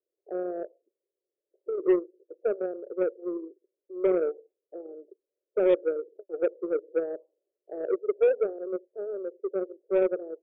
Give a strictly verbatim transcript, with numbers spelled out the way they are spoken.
Uh, she is someone that we know and celebrate for what she has brought. Uh, it was a program in this time of two thousand twelve, and I